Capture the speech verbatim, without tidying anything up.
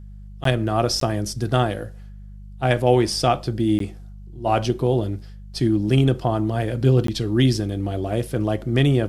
I am not a science denier. I have always sought to be logical and to lean upon my ability to reason in my life, and like many of